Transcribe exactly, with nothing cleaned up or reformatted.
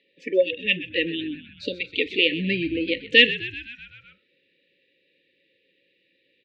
För då hade man så mycket fler möjligheter.